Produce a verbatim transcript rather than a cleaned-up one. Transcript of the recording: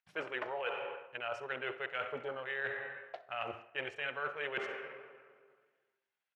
physically roll it. And uh, so we're going to do a quick, uh, quick demo here. Um, getting to stand at Berkeley, which